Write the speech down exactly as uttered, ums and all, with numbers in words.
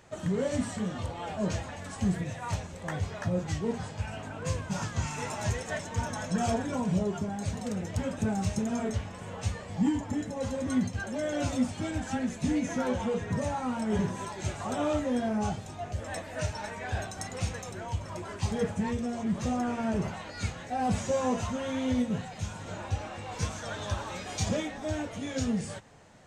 Creation. Oh, excuse me. Oh, whoops. No, we don't hold back. We're having a good time tonight. You people are going to be wearing these finishers t-shirts with pride. Oh yeah. fifteen ninety-five. Asphalt green. Tate Matthews.